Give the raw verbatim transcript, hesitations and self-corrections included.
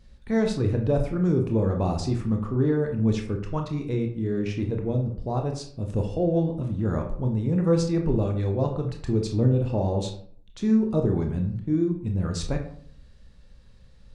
Scarcely had death removed Laura Bassi from a career in which for twenty-eight years she had won the plaudits of the whole of Europe when the University of Bologna welcomed to its learned halls two other women who, in their respective